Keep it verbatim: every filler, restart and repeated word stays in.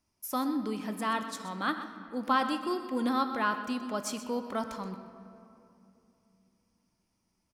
सन् दुई हजार छमा उपाधिको पुनः प्राप्ति पछिको प्रथम